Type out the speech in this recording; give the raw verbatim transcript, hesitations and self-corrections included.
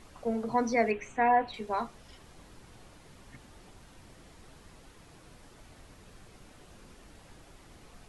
qu'on grandit avec ça, tu vois.